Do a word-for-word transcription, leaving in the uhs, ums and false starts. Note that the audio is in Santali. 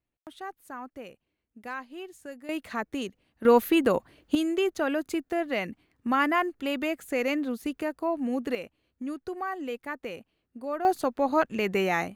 ᱱᱚᱣᱥᱟᱫ ᱥᱟᱣᱛᱮ ᱜᱟᱹᱦᱤᱨ ᱥᱟᱹᱜᱟᱹᱭ ᱠᱷᱟᱹᱛᱤᱨ ᱨᱚᱯᱷᱤ ᱫᱚ ᱦᱤᱱᱫᱤ ᱪᱚᱞᱚᱛᱪᱤᱛᱟᱹᱨ ᱨᱮᱱ ᱢᱟᱹᱱᱟᱱ ᱯᱞᱮᱵᱮᱠ ᱥᱮᱨᱮᱧ ᱨᱩᱥᱤᱠᱟ ᱠᱚ ᱢᱩᱫᱽᱨᱮ ᱧᱩᱛᱩᱢᱟᱱ ᱞᱮᱠᱟᱛᱮ ᱜᱚᱲᱚ ᱥᱚᱯᱚᱦᱚᱫ ᱞᱮᱫᱮᱭᱟᱭ ᱾